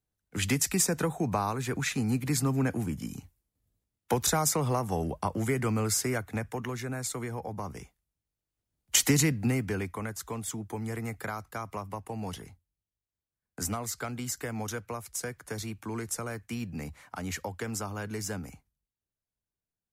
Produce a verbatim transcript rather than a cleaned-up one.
Vždycky se trochu bál, že už ji nikdy znovu neuvidí. Potřásl hlavou a uvědomil si, jak nepodložené jsou jeho obavy. Čtyři dny byly konec konců poměrně krátká plavba po moři. Znal skandijské mořeplavce, kteří pluli celé týdny, aniž okem zahlédli zemi.